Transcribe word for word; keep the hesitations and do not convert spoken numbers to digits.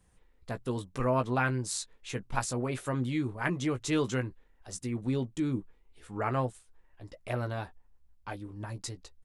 that those broad lands should pass away from you and your children, as they will do if Ranulf and Eleanor are united.